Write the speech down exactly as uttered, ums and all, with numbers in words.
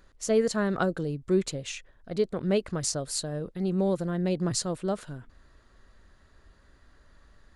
Say that I am ugly, brutish. I did not make myself so, any more than I made myself love her.